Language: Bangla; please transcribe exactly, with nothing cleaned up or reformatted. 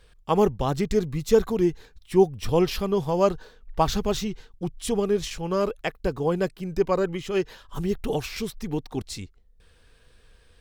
আমার বাজেটের বিচার করে চোখ ঝলসানো হওয়ার পাশাপাশি উচ্চমানের সোনার একটা গয়না কিনতে পারার বিষয়ে আমি একটু অস্বস্তি বোধ করছি।